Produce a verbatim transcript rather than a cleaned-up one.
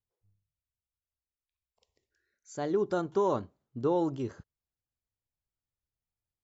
Салют, Антон! Долгих!